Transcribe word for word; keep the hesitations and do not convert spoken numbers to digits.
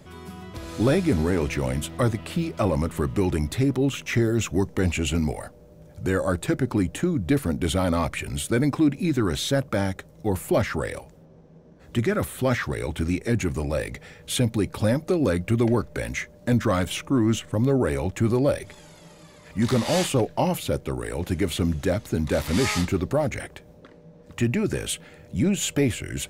Leg and rail joints are the key element for building tables, chairs, workbenches, and more. There are typically two different design options that include either a setback or flush rail. To get a flush rail to the edge of the leg, simply clamp the leg to the workbench and drive screws from the rail to the leg. You can also offset the rail to give some depth and definition to the project. To do this, use spacers